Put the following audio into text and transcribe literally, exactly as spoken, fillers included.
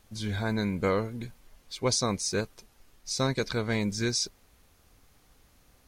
du Hahnenberg, soixante-sept, cent quatre-vingt-dix